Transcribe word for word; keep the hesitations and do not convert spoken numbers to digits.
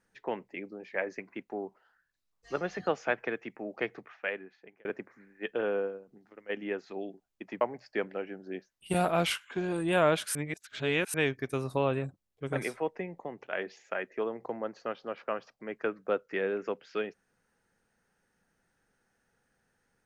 contigo de uns gajos em que tipo. Lembra-se daquele site que era tipo o que é que tu preferes? Em que era tipo uh, vermelho e azul. E tipo há muito tempo nós vimos isto. Yeah, acho que, yeah, acho que sim, já é esse o que estás a falar. Yeah, Mano, eu voltei a encontrar este site. Eu lembro como antes nós, nós ficávamos tipo, meio que a debater as opções.